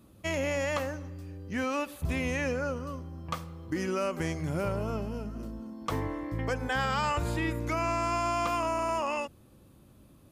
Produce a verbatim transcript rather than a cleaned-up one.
And you'll still be loving her, but now she's gone.